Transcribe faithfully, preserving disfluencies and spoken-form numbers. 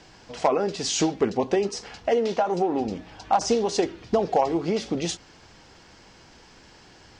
alto-falantes super potentes é limitar o volume. Assim você não corre o risco de